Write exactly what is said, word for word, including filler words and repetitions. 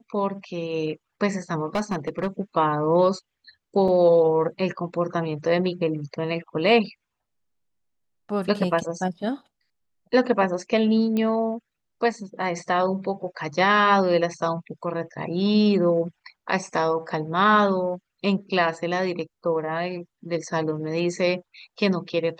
porque pues estamos bastante preocupados por el comportamiento de Miguelito en el colegio. ¿Por Lo que qué? ¿Qué pasa es, pasó? lo que pasa es que el niño pues ha estado un poco callado, él ha estado un poco retraído, ha estado calmado. En clase la directora del, del salón me dice que no quiere